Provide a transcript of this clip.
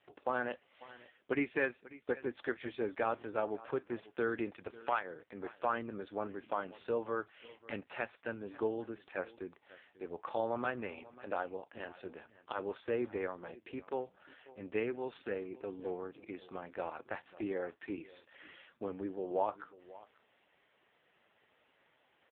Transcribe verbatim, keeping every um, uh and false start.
planet. But he says, but the scripture says, God says, I will put this third into the fire and refine them as one refines silver and test them as gold is tested. They will call on my name and I will answer them. I will say they are my people and they will say the Lord is my God. That's the air of peace. When we will walk